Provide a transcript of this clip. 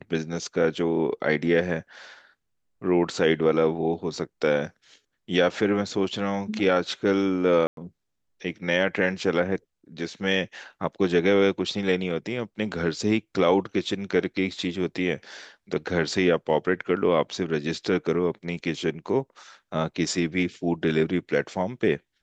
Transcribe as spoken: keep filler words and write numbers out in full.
Business का जो idea है रोड साइड वाला वो हो सकता है। या फिर मैं सोच रहा हूँ कि आजकल अ, एक नया ट्रेंड चला है जिसमें आपको जगह वगैरह कुछ नहीं लेनी होती है, अपने घर से ही क्लाउड किचन करके एक चीज होती है। तो घर से ही आप ऑपरेट कर लो, आप सिर्फ रजिस्टर करो अपनी किचन को अ, किसी भी फूड डिलीवरी प्लेटफॉर्म पे,